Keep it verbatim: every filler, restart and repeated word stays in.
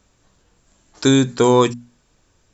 ты точно